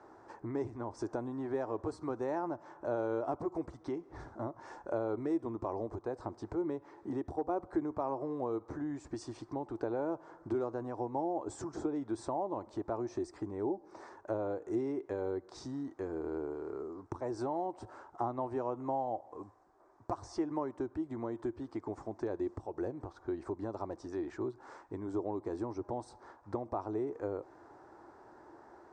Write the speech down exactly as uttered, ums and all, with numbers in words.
Mais non, c'est un univers postmoderne, euh, un peu compliqué, hein, euh, mais dont nous parlerons peut-être un petit peu, mais il est probable que nous parlerons euh, plus spécifiquement tout à l'heure de leur dernier roman, Sous le soleil de cendre, qui est paru chez Scrinéo, euh, et euh, qui euh, présente un environnement partiellement utopique, du moins utopique, et confronté à des problèmes, parce qu'il faut bien dramatiser les choses, et nous aurons l'occasion, je pense, d'en parler euh,